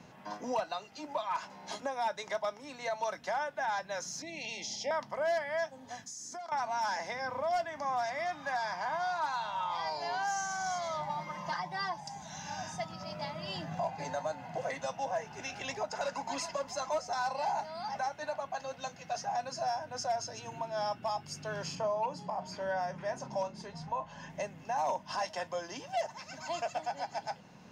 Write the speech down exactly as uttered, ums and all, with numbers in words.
Walang iba ng ating kapamilya Morgada na si, siyempre, Sara Geronimo in the house! Hello, mga Morgadas! Sa D J Daddy. Okay naman, buhay na buhay. Kinikilig ako, tsaka nag-goosebumps ako, Sara. Dati napapanood lang kita sa ano sa ano sa, sa iyong mga popstar shows, popstar uh, events, sa concerts mo. And now, I can't believe it!